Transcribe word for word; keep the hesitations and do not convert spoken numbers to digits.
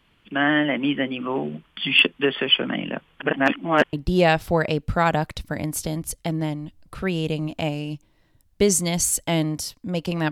la mise à niveau du, de ce chemin-là. Idea for a product, for instance, and then creating a business and making that